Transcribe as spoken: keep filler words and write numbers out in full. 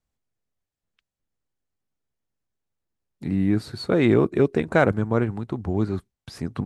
Isso, isso aí. Eu, eu tenho, cara, memórias muito boas. Eu sinto